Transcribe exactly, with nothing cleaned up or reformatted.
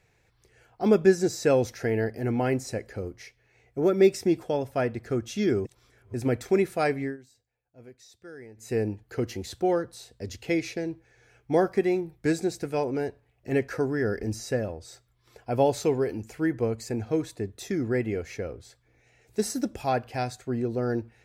I'm a business sales trainer and a mindset coach, and what makes me qualified to coach you is my twenty-five years of experience in coaching sports, education, marketing, business development, and a career in sales. I've also written three books and hosted two radio shows. This is the podcast where you learn